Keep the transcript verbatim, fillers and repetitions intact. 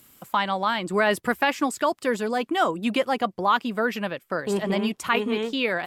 final lines. Whereas professional sculptors are like, no, you get like a blocky version of it first, mm-hmm, and then you tighten mm-hmm. it here.